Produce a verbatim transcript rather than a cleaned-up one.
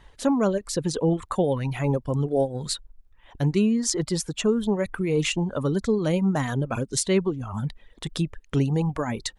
Some relics of his old calling hang upon the walls, and these it is the chosen recreation of a little lame man about the stable-yard to keep gleaming bright.